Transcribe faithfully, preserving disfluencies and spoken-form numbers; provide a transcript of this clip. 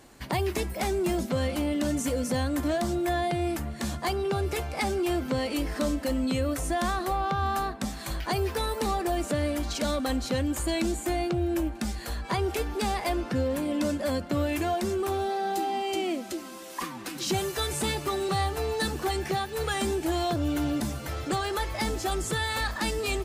Anh thích em như vậy, luôn dịu dàng thơm ngây. Anh luôn thích em như vậy, không cần nhiều xa hoa. Anh có mua đôi giày cho bàn chân xinh xinh. Anh thích nghe em cười, luôn ở tuổi đôi mươi. Trên con xe cùng em ngắm khoảnh khắc bình thường. Đôi mắt em tròn xoe, anh nhìn